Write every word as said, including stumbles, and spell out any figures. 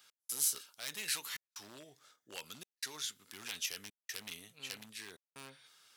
死死。哎，那个时候开除我们那时候是，比如讲全民全民、嗯、全民制，嗯，